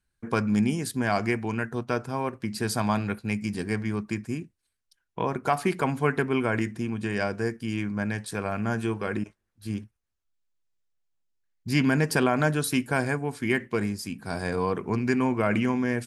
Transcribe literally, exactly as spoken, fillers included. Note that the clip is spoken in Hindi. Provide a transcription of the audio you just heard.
पद्मिनी, इसमें आगे बोनट होता था और पीछे सामान रखने की जगह भी होती थी। और काफी कंफर्टेबल गाड़ी थी। मुझे याद है कि मैंने चलाना जो गाड़ी। जी। जी, मैंने चलाना जो सीखा है वो फिएट पर ही सीखा है। और उन दिनों गाड़ियों में